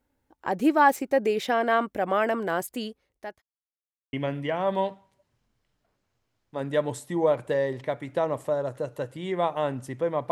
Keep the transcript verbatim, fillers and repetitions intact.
अधिवासितदेशानां प्रमाणं नास्ति तथा mandiamo mandiamo Stewart e il capitano a fare la trattativa, anzi prima